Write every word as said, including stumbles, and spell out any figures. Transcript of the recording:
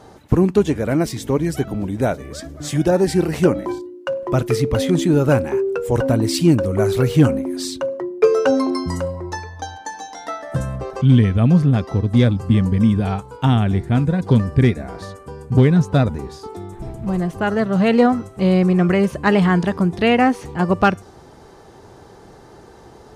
Pronto llegarán las historias de comunidades, ciudades y regiones. Participación ciudadana, fortaleciendo las regiones. Le damos la cordial bienvenida a Alejandra Contreras. Buenas tardes. Buenas tardes, Rogelio. Eh, mi nombre es Alejandra Contreras. Hago parte